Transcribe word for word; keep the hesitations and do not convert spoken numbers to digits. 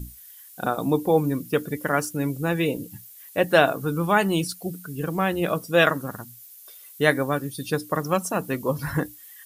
Мы помним те прекрасные мгновения. Это выбивание из Кубка Германии от Вердера. Я говорю сейчас про двадцатый год.